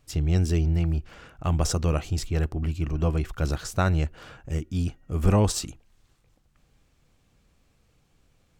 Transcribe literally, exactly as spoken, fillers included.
między innymi ambasadora Chińskiej Republiki Ludowej w Kazachstanie i w Rosji.